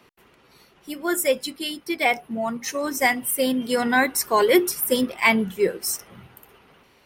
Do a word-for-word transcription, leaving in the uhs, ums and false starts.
He was educated at Montrose and Saint Leonard's College, Saint Andrews.